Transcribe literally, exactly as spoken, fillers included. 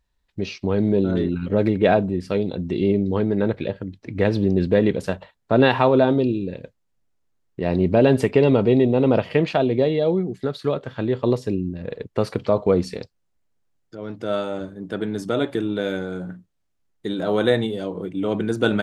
مش مهم ايوه. الراجل جه قعد يصين قد ايه، المهم ان انا في الاخر الجهاز بالنسبه لي يبقى سهل. فانا هحاول اعمل يعني بالانس كده ما بين ان انا ما ارخمش على اللي جاي قوي، وفي نفس الوقت اخليه يخلص ال- التاسك بتاعه كويس يعني. لو انت انت بالنسبه لك ال... الاولاني او اللي هو بالنسبه